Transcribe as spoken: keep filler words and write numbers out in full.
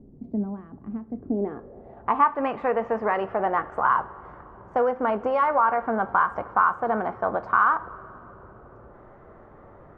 in the lab. I have to clean up. I have to make sure this is ready for the next lab. So with my D I water from the plastic faucet, I'm going to fill the top.